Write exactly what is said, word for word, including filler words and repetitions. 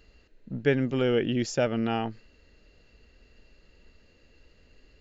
Bin blue at U seven now.